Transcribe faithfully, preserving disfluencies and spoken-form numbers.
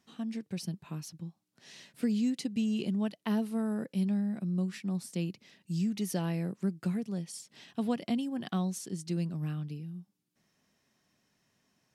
one hundred percent possible for you to be in whatever inner emotional state you desire, regardless of what anyone else is doing around you.